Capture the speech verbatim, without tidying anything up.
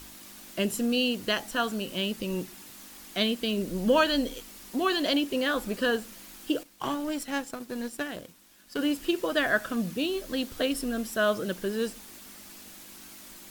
And to me, that tells me anything, anything more than, more than anything else, because he always has something to say. So these people that are conveniently placing themselves in a position,